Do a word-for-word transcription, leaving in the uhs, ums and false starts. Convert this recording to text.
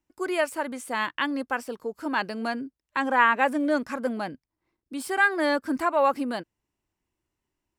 कुरियार सार्भिसआ आंनि पार्सेलखौ खोमादोंमोन, आं रागा जोंनो ओंखारदोंमोन। बिसोर आंनो खोन्थाबावाखैमोन!